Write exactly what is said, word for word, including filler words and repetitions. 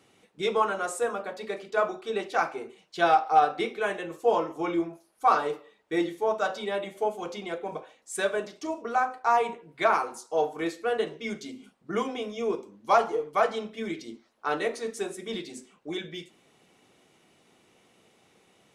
Gibbon anasema katika kitabu kile chake cha uh, Decline and Fall volume five page four thirteen hadi four fourteen ya kwamba seventy-two black-eyed girls of resplendent beauty, blooming youth, virgin purity and excellent sensibilities will be